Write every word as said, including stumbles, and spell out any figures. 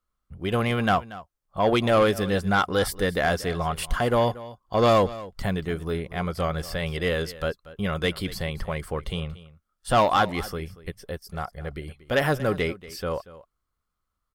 We don't even know. All we know is it is not listed as a launch title, although tentatively Amazon is saying it is, but you know they keep saying twenty fourteen. So obviously it's it's not going to be. But it has no date, so